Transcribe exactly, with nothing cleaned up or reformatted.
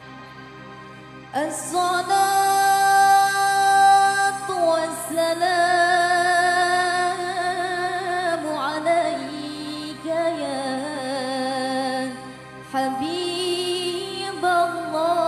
الصلاة والسلام عليك يا حبيب